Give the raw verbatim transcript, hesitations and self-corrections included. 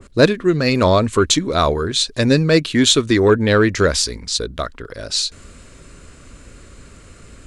"Let it remain on for two hours and then make use of the ordinary dressing," said Doctor S.